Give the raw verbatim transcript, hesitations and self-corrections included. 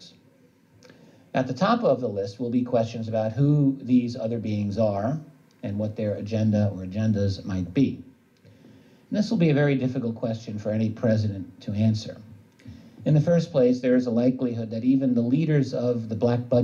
At the top of the list will be questions about who these other beings are and what their agenda or agendas might be. And this will be a very difficult question for any president to answer. In the first place, there is a likelihood that even the leaders of the black budget